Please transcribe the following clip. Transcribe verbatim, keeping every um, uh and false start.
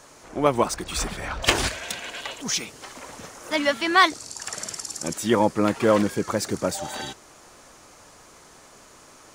On va voir ce que tu sais faire. Touché. Ça lui a fait mal. Un tir en plein cœur ne fait presque pas souffrir.